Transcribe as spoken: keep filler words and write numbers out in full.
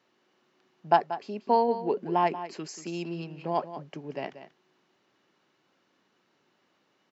But people would like to see me not do that.